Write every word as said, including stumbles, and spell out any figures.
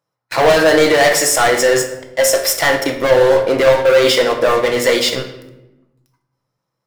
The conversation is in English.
However, neither exercises a substantive role in the operation of the organization.